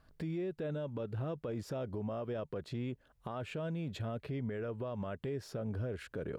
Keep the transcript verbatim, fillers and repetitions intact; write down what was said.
વ્યક્તિએ તેના બધા પૈસા ગુમાવ્યા પછી આશાની ઝાંખી મેળવવા માટે સંઘર્ષ કર્યો.